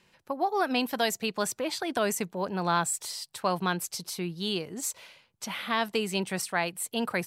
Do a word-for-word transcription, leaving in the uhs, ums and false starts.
But what will it mean for those people, especially those who've bought in the last twelve months to two years, to have these interest rates increase?